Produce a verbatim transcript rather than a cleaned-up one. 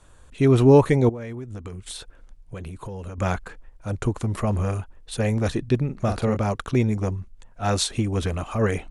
He was walking away with the boots when he called her back and took them from her, saying that it didn't matter about cleaning them, as he was in a hurry.